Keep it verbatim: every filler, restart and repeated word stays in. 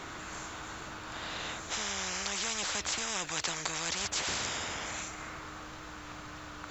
но я не хотела об этом говорить